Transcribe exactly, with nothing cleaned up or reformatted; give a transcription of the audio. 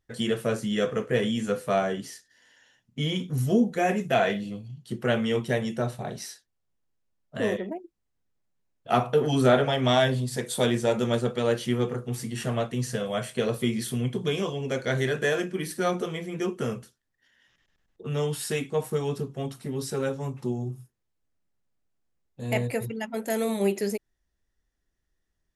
Kira fazia, a própria Isa faz. E vulgaridade, que pra mim é o que a Anitta faz. Tudo É, bem. a- usar uma imagem sexualizada mais apelativa para conseguir chamar atenção. Acho que ela fez isso muito bem ao longo da carreira dela e por isso que ela também vendeu tanto. Não sei qual foi o outro ponto que você levantou. É porque eu É, fui levantando muitos.